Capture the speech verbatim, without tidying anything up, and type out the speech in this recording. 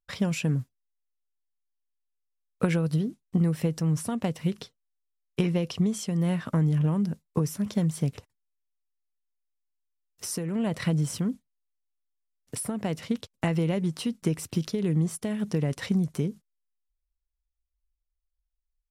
pris en chemin. Aujourd'hui, nous fêtons Saint Patrick, évêque missionnaire en Irlande au cinquième siècle. Selon la tradition, Saint Patrick avait l'habitude d'expliquer le mystère de la Trinité